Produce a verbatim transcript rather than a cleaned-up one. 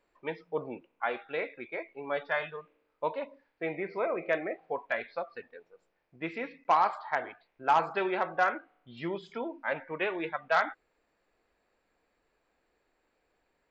means wouldn't. I play cricket in my childhood. Okay. So in this way we can make four types of sentences. This is past habit. Last day we have done used to, and today we have done